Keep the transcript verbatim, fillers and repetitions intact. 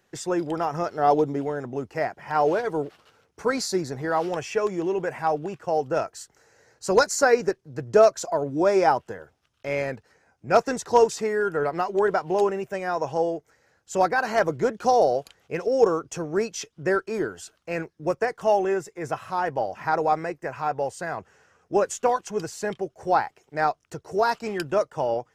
Obviously, we're not hunting or I wouldn't be wearing a blue cap. However, preseason here, I want to show you a little bit how we call ducks. So let's say that the ducks are way out there and nothing's close here. I'm not worried about blowing anything out of the hole. So I got to have a good call in order to reach their ears. And what that call is, is a highball. How do I make that highball sound? Well, it starts with a simple quack. Now, to quack in your duck call,